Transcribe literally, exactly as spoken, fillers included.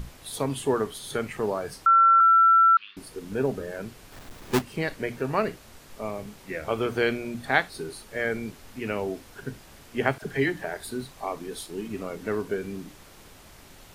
some sort of centralized the middleman, they can't make their money. Um, yeah. Other than taxes. And, you know, you have to pay your taxes, obviously. You know, I've never been